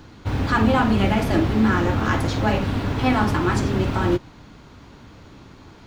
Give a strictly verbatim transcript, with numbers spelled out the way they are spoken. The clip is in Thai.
ทำให้เรามีรายได้เสริมขึ้นมาแล้วก็อาจจะช่วยให้เราสามารถใช้ชีวิตตอนนี้